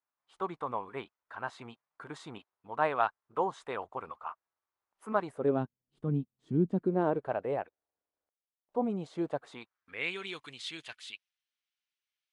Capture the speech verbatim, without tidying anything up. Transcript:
人々の憂い、悲しみ、苦しみ、もだえはどうして起こるのか。つまりそれは人に執着があるからである。富に執着し、名誉利欲に執着し、